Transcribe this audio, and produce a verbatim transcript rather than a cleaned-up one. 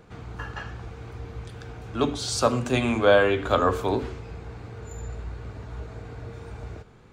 Looks something very colorful.